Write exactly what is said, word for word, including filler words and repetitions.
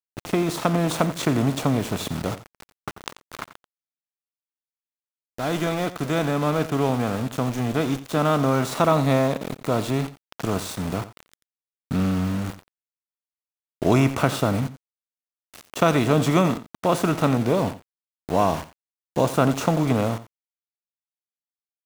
케이 삼일삼칠님이 청해 주셨습니다. 나이경의 그대 내 맘에 들어오면 정준일의 있잖아 널 사랑해까지 들었습니다. 음, 오이팔사님. 차디, 전 지금 버스를 탔는데요. 와, 버스 안이 천국이네요.